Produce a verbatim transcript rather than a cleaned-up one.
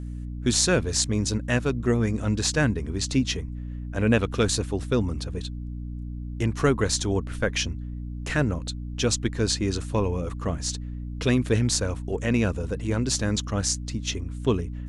whose service means an ever-growing understanding of his teaching and an ever-closer fulfillment of it. In progress toward perfection, cannot, just because he is a follower of Christ, claim for himself or any other that he understands Christ's teaching fully